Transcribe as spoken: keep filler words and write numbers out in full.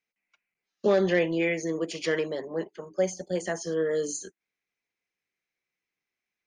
wandering years in which a journeyman went from place to place as there is